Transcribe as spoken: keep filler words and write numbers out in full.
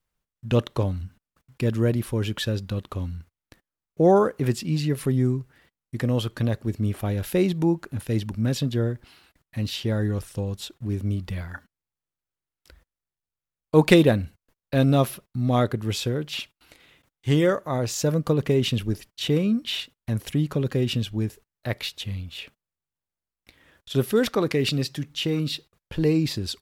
dot com. get ready for success dot com. Or if it's easier for you, you can also connect with me via Facebook and Facebook Messenger and share your thoughts with me there. Okay then, enough market research. Here are seven collocations with change and three collocations with exchange. So the first collocation is to change places